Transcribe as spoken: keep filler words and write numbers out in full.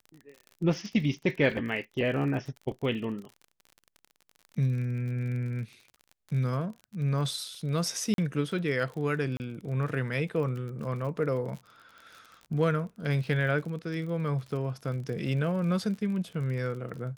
No sé si viste que remakearon hace poco el uno. Mm, no, no, s- no sé si incluso llegué a jugar el uno remake o, n- o no, pero bueno, en general, como te digo, me gustó bastante. Y no, no sentí mucho miedo, la verdad.